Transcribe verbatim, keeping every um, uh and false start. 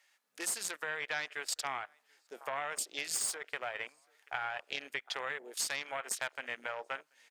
This is a very dangerous time. The virus is circulating uh, in Victoria. We've seen what has happened in Melbourne.